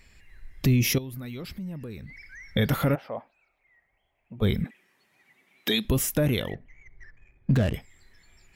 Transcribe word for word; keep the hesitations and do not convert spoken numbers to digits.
Ты еще узнаешь меня, Бэйн? Это хорошо. Бэйн. Ты постарел. Гарри.